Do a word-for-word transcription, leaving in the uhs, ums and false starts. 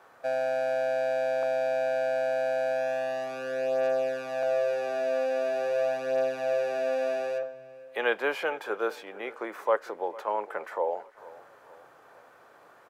In addition to this uniquely flexible tone control,